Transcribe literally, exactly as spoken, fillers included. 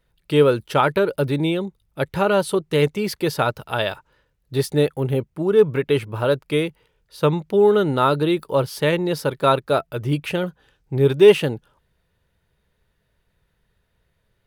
केवल चार्टर अधिनियम अठारह सौ तैंतीस के साथ आया, जिसने उन्हें पूरे ब्रिटिश भारत के संपूर्ण नागरिक और सैन्य सरकार का अधीक्षण, निर्देशन